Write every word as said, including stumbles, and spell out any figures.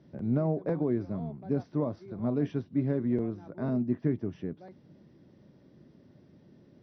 No egoism, distrust, malicious behaviors, and dictatorships.